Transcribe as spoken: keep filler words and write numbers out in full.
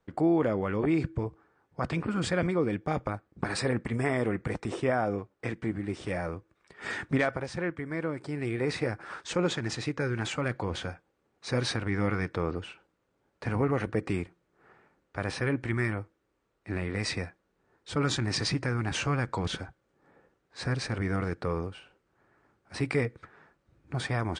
al cura o al obispo, o hasta incluso ser amigo del Papa, para ser el primero, el prestigiado, el privilegiado. Mira, para ser el primero aquí en la iglesia solo se necesita de una sola cosa, ser servidor de todos. Te lo vuelvo a repetir, para ser el primero en la iglesia solo se necesita de una sola cosa, ser servidor de todos. Así que no seamos